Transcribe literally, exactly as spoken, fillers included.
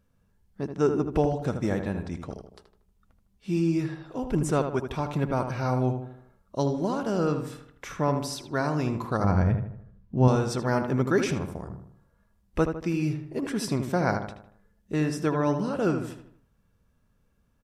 The, the bulk of the identity cold. He opens up with talking about how a lot of Trump's rallying cry was around immigration reform. But the interesting fact is there were a lot of